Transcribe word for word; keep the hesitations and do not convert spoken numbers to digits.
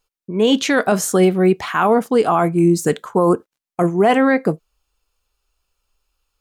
Nature of Slavery powerfully argues that, quote, a rhetoric of